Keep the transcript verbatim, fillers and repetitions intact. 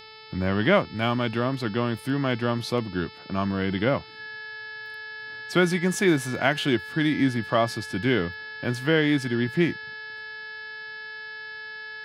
And there we go. Now my drums are going through my drum subgroup, and I'm ready to go. So as you can see, this is actually a pretty easy process to do, and it's very easy to repeat.